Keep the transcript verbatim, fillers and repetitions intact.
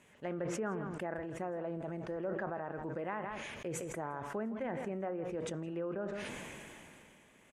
La inversión que ha realizado el Ayuntamiento de Lorca para recuperar esta fuente asciende a dieciocho mil euros